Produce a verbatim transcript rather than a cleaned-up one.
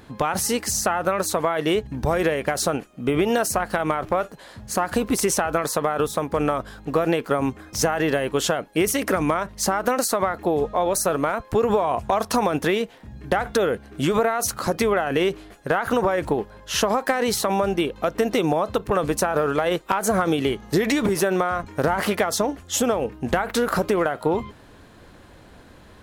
वार्षिक साधारण सभा अहिले भइरहेका छन्। विभिन्न शाखा मार्फत शाखैपछि साधारण सभाहरू सम्पन्न गर्ने क्रम जारी रहेको छ। यसै क्रममा साधारण सभाको अवसरमा पूर्व अर्थमन्त्री डाक्टर युवराज खतिवडाले राख्नु भएको सहकारी सम्बन्धी अत्यन्तै महत्त्वपूर्ण विचारहरूलाई आज हामीले रेडियो भिजनमा राखेका छौँ। सुनौ डाक्टर खतिवडाको।